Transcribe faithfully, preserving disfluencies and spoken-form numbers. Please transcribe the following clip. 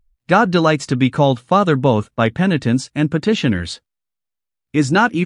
God delights to be called Father both by penitents and petitioners. Is not